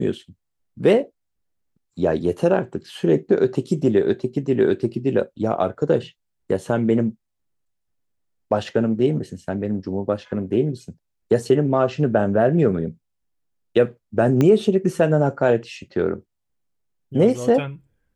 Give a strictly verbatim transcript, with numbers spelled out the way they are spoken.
yapmıyorsun. Ve ya yeter artık, sürekli öteki dili, öteki dili, öteki dili. Ya arkadaş, ya sen benim başkanım değil misin? Sen benim cumhurbaşkanım değil misin? Ya senin maaşını ben vermiyor muyum? Ya ben niye sürekli senden hakaret işitiyorum? Ya Neyse. zaten